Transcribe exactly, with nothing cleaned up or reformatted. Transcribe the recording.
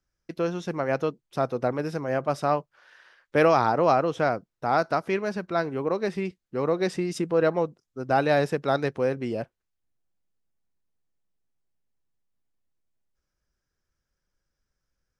y todo eso se me había, to- o sea, totalmente se me había pasado. Pero aro, aro, o sea, está, está firme ese plan. Yo creo que sí, yo creo que sí, sí podríamos darle a ese plan después del billar.